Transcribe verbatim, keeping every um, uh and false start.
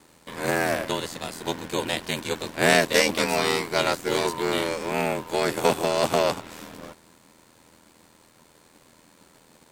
えー、どうでしたか、すごく今日ね、天気よく、えー、天気もいいから、すごく、うん、好評。